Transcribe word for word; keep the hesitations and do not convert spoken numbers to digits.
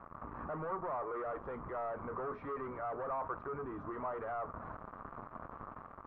And more broadly, I think uh, negotiating uh, what opportunities we might have